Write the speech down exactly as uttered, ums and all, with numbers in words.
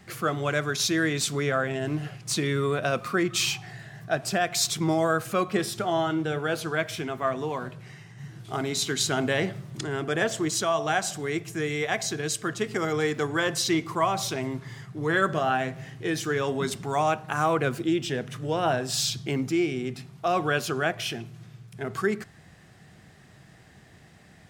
from whatever series we are in to uh, preach a text more focused on the resurrection of our Lord on Easter Sunday. Uh, but as we saw last week, the Exodus, particularly the Red Sea crossing, whereby Israel was brought out of Egypt, was indeed a resurrection. You know, pre-